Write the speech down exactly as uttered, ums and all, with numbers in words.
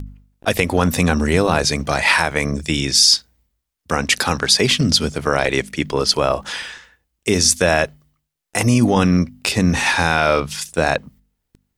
I think one thing I'm realizing by having these brunch conversations with a variety of people as well is that anyone can have that